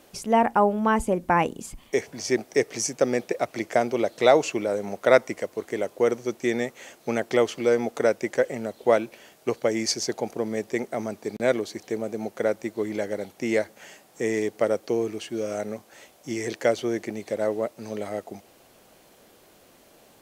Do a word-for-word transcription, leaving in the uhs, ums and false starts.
aislar aún más el país. Explícitamente aplicando la cláusula democrática, porque el acuerdo tiene una cláusula democrática en la cual los países se comprometen a mantener los sistemas democráticos y la garantía eh, para todos los ciudadanos, y es el caso de que Nicaragua no las ha cumplido.